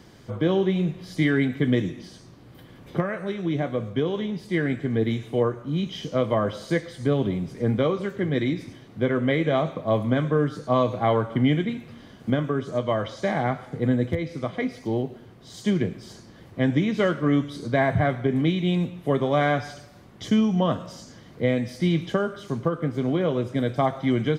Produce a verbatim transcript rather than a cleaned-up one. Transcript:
Building steering committees. Currently, we have a building steering committee for each of our six buildings, and those are committees that are made up of members of our community, members of our staff, and in the case of the high school, students. And these are groups that have been meeting for the last two months. And Steve Turks from Perkins and Will is going to talk to you in just